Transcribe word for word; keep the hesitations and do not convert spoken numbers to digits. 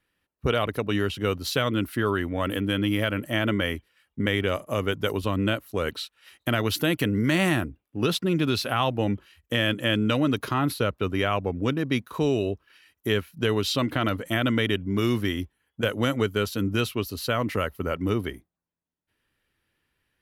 put out a couple of years ago, the Sound and Fury one, and then he had an anime made uh, of it that was on Netflix. And I was thinking, man, listening to this album and and knowing the concept of the album, wouldn't it be cool if there was some kind of animated movie that went with this and this was the soundtrack for that movie?